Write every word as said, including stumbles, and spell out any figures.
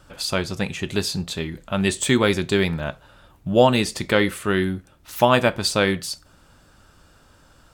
episodes I think you should listen to. And there's two ways of doing that. One is to go through five episodes